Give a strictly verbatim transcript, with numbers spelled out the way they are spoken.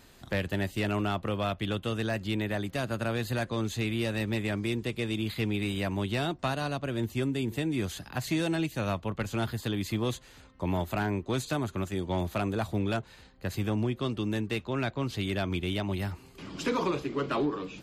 Pertenecían a una prueba piloto de la Generalitat a través de la Consejería de Medio Ambiente que dirige Mireia Moya para la prevención de incendios. Ha sido analizada por personajes televisivos como Fran Cuesta, más conocido como Fran de la Jungla, que ha sido muy contundente con la consellera Mireia Moya. Usted coge los cincuenta burros